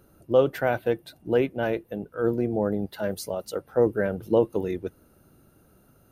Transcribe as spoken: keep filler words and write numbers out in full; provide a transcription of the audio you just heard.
Low-trafficked, late-night and early morning time slots are programmed locally with